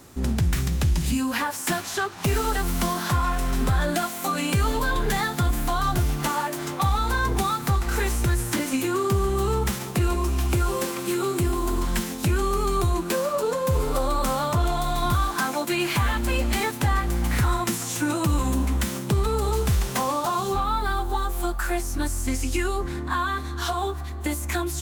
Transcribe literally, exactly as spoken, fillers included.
You have such a beautiful heart. My love for you will never fall apart. All I want for Christmas is you. You, you, you, you, you, you. Oh, I will be happy if that comes true. Ooh, oh, all I want for Christmas is you. I hope this comes true.